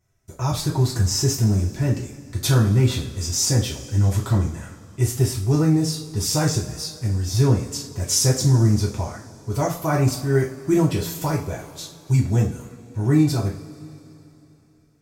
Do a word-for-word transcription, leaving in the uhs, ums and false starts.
Obstacles consistently impending, determination is essential in overcoming them. It's this willingness, decisiveness, and resilience that sets Marines apart. With our fighting spirit, we don't just fight battles, we win them. Marines are the